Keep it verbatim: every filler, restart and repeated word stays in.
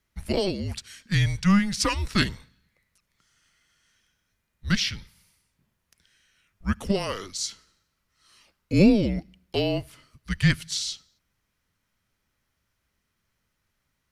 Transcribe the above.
involved in doing something. Mission requires all of the gifts